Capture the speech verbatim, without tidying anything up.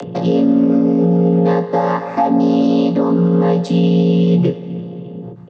إنك حميد مجيد